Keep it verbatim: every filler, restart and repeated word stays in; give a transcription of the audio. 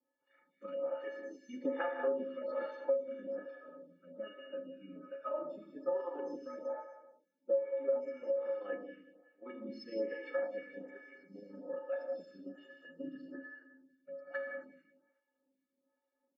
But if you can have coding questions quite contextual, like that because of human psychology, it's a little bit surprising. So if you ask a question like, would you say that traffic contributes more or less to pollution than industry? That's one answer.